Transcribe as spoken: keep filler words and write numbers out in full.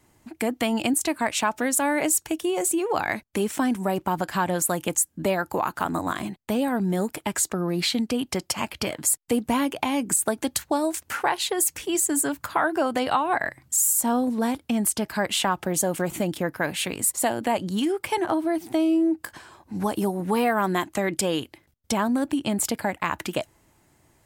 Good thing Instacart shoppers are as picky as you are. They find ripe avocados like it's their guac on the line. They are milk expiration date detectives. They bag eggs like the twelve precious pieces of cargo they are. So let Instacart shoppers overthink your groceries so that you can overthink what you'll wear on that third date. Download the Instacart app to get